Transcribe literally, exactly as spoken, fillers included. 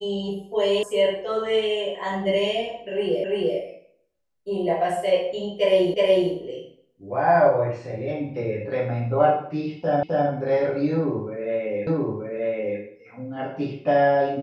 y fue el concierto de André Rieu, Rieu, y la pasé increíble. Wow, excelente, tremendo artista André Rieu. Eh, Rieu, eh, es un artista